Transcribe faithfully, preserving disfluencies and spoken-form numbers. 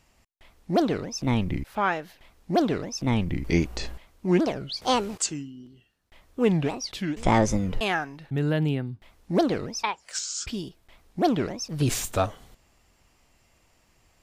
Windows ninety-five. Windows ninety-eight. Windows N T. Windows two thousand and Millennium. Windows X P. Windows Vista.